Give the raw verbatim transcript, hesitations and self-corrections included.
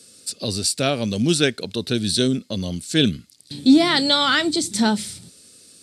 als ein Star an der Musik, auf der Television und am Film. Yeah, no, I'm just tough.